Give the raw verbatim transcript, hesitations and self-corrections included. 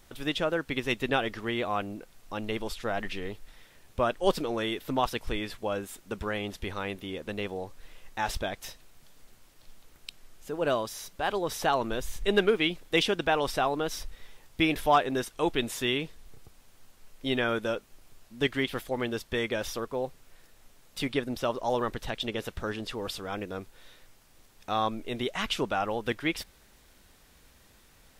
with each other because they did not agree on, on naval strategy. But ultimately, Themistocles was the brains behind the, the naval aspect. So what else? Battle of Salamis. In the movie, they showed the Battle of Salamis being fought in this open sea. You know, the the Greeks were forming this big uh, circle to give themselves all-around protection against the Persians who were surrounding them. Um, in the actual battle, the Greeks